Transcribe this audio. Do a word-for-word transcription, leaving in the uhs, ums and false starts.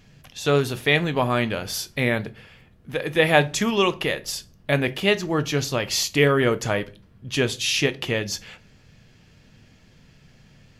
So there's a family behind us, and th- they had two little kids, and the kids were just like stereotype, just shit kids.